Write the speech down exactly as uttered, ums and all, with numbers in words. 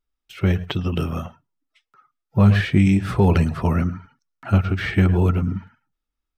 straight to the liver. Was she falling for him out of sheer boredom?